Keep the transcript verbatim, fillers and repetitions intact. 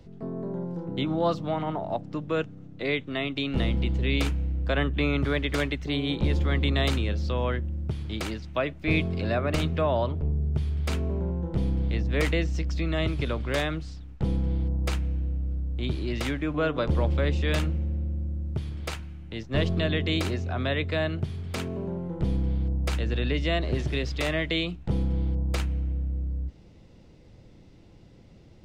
He was born on October eighth, nineteen ninety-three. Currently in twenty twenty-three, he is twenty-nine years old. He is five feet eleven inches tall. His weight is sixty-nine kilograms. He is YouTuber by profession. His nationality is American. His religion is Christianity.